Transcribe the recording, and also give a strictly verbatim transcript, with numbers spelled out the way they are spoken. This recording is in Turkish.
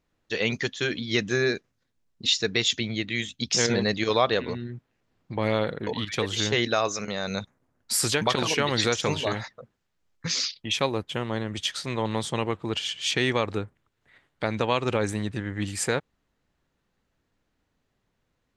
En kötü yedi işte beş bin yedi yüz X mi Evet. ne diyorlar ya bu. Hmm. Bayağı O iyi öyle bir çalışıyor. şey lazım yani. Sıcak Bakalım çalışıyor bir ama güzel çıksın da. çalışıyor. İnşallah canım, aynen bir çıksın da ondan sonra bakılır. Şey vardı. Bende vardı Ryzen yedi bir bilgisayar.